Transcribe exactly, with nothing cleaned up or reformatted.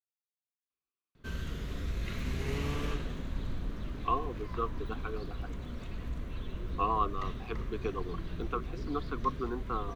اه بالظبط، ده حاجة وده حاجة. اه انا بحب كده برضه. انت بتحس بنفسك برضه ان انت